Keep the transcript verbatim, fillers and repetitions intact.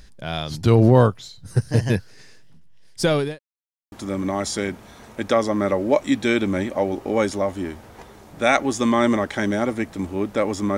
Um, Still works. So that to them, and I said, it doesn't matter what you do to me, I will always love you. That was the moment I came out of victimhood. That was the most